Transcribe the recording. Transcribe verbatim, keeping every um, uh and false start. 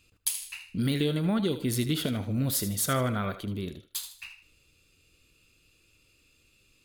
Milioni moja ukizidisha na humusi ni sawa na laki mbili.